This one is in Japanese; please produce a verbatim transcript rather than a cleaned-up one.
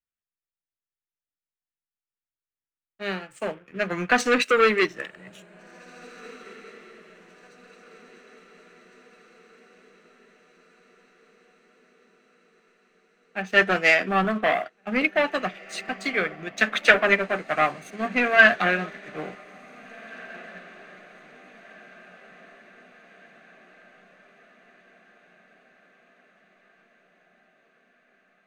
うん、そう、なんか昔の人のイメージだよね。あ、それとね、まあなんか、アメリカはただ歯科治療にむちゃくちゃお金かかるから、その辺はあれなんだけど、